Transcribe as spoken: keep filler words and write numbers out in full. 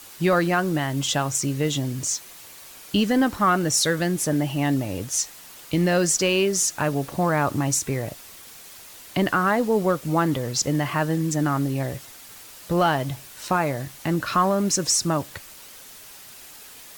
Your young men shall see visions, even upon the servants and the handmaids. In those days I will pour out my Spirit, and I will work wonders in the heavens and on the earth, blood, fire, and columns of smoke.